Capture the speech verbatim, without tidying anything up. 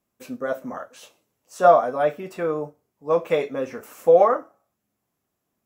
some breath marks. So I'd like you to locate measure four,